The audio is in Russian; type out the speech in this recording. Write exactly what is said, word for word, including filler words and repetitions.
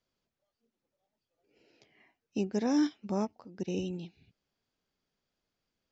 игра бабка гренни